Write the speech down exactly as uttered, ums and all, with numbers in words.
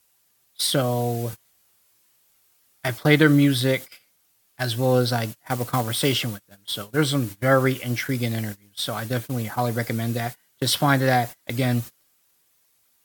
So I play their music as well as I have a conversation with them. So there's some very intriguing interviews. So I definitely highly recommend that. Just find it at, again,